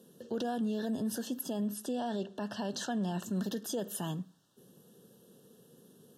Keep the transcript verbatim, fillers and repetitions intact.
oder Niereninsuffizienz die Erregbarkeit von Nerven reduziert sein.